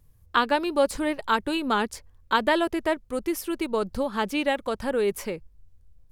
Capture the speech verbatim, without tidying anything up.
আগামী বছরের আটই মার্চ আদালতে তার প্রতিশ্রুতিবদ্ধ হাজিরার কথা রয়েছে।